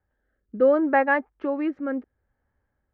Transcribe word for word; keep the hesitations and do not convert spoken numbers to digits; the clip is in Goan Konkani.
दोन बॅगां चोवीस मंत्र